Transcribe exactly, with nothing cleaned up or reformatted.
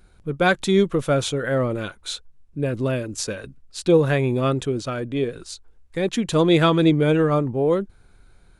"But back to you, Professor Aronnax," Ned Land said, still hanging on to his ideas. "Can't you tell me how many men are on board?"